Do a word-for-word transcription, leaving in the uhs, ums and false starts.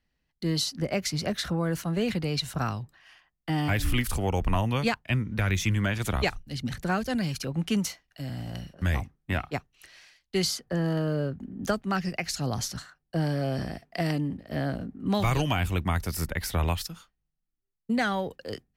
Dus de ex is ex geworden vanwege deze vrouw. Uh, hij is verliefd geworden op een ander. Ja. En daar is hij nu mee getrouwd. Ja, daar is hij mee getrouwd en daar heeft hij ook een kind uh, mee. Van. Ja. ja. Dus uh, dat maakt het extra lastig. Uh, en, uh, Waarom eigenlijk maakt het het extra lastig? Nou, uh,